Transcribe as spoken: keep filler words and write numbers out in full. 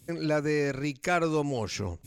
La de Ricardo Mollo.